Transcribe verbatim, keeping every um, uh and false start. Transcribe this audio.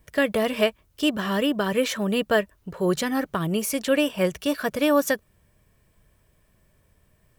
का डर है कि भारी बारिश होने पर भोजन और पानी से जुड़े हेल्थ के खतरे हो सकते हैं।